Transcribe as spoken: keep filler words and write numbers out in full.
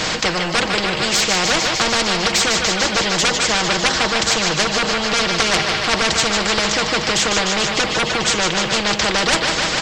Tevinimler bilim işleri anonimlik şeklinde birinci oktyabırda Haberçemide görün verdi. Haberçemi bilen köpekteş olan mektep okuyucularının enataları